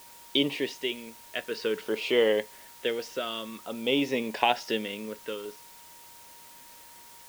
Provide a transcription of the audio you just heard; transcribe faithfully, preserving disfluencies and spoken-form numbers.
interesting episode for sure. There was some amazing costuming with those